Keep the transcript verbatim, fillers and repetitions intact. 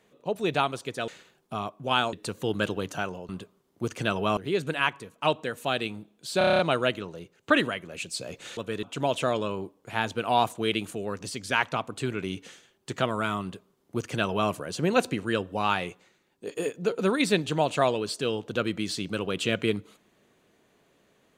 Hopefully Adames gets out uh, while to full middleweight title and with Canelo Alvarez. He has been active out there fighting semi-regularly, pretty regularly, I should say. Elevated. Jermall Charlo has been off waiting for this exact opportunity to come around with Canelo Alvarez. I mean, let's be real. Why? The, the reason Jermall Charlo is still the W B C middleweight champion